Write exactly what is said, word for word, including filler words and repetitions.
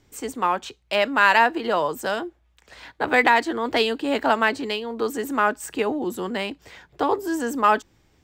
Esse esmalte é maravilhosa. Na verdade, eu não tenho que reclamar de nenhum dos esmaltes que eu uso, né? Todos os esmaltes